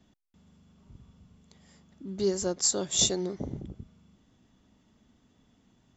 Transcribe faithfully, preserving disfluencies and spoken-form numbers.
безотцовщину